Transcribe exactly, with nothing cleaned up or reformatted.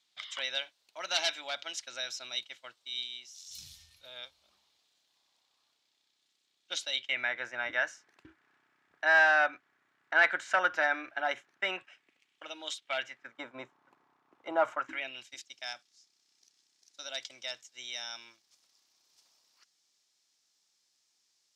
trader, or the heavy weapons, because I have some A K forties, uh, just the A K magazine, I guess. Um, and I could sell it to him, and I think for the most part it would give me enough for three hundred fifty caps, so that I can get the um,